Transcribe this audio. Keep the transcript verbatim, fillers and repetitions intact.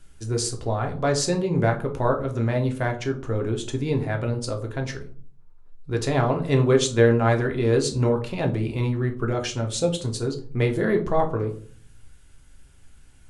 this supply by sending back a part of the manufactured produce to the inhabitants of the country. The town in which there neither is nor can be any reproduction of substances may very properly